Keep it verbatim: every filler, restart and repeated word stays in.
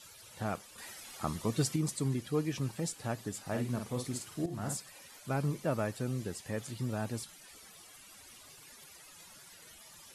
Am Gottesdienst zum liturgischen Festtag des heiligen Apostels Thomas waren Mitarbeitern des Päpstlichen Rates